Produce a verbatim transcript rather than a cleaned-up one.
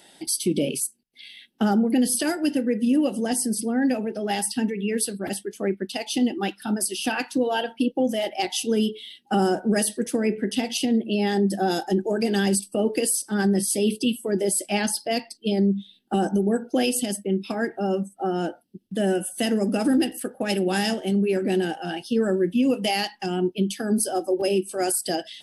next two days. Um, we're going to start with a review of lessons learned over the last hundred years of respiratory protection. It might come as a shock to a lot of people that actually uh, respiratory protection and uh, an organized focus on the safety for this aspect in uh, the workplace has been part of uh, the federal government for quite a while, and we are going to uh, hear a review of that um, in terms of a way for us to